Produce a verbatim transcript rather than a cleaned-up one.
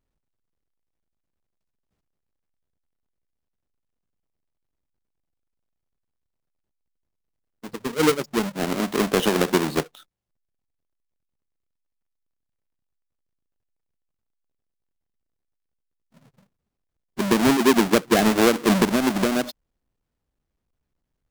أنت بتبقى لي أصلا يعني أنت أنت شغلك إيه بالظبط؟ البرنامج إيه بالظبط؟ يعني هو البرنامج ده نفسه